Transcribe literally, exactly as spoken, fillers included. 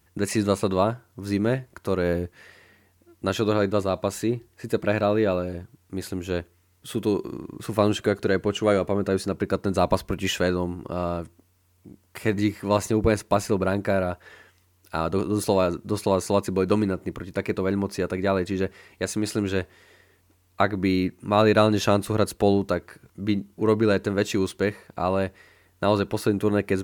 dvetisícdvadsaťdva v zime, ktoré naši odohrali dva zápasy. Sice prehrali, ale myslím, že sú tu sú fanúšikovia, ktoré počúvajú a pamätajú si napríklad ten zápas proti Švédom, a keď ich vlastne úplne spasil brankár a, a doslova, doslova Slováci boli dominantní proti takéto veľmoci a tak ďalej. Čiže ja si myslím, že ak by mali reálne šancu hrať spolu, tak by urobili aj ten väčší úspech, ale naozaj posledný turnaj, keď